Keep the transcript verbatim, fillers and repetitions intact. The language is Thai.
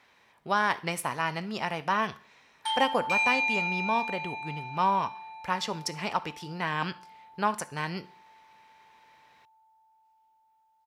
ว่าในศาลานั้นมีอะไรบ้างปรากฏว่าใต้เตียงมีหม้อกระดูกอยู่หนึ่งหม้อพระชมจึงให้เอาไปทิ้งน้ำนอกจากนั้น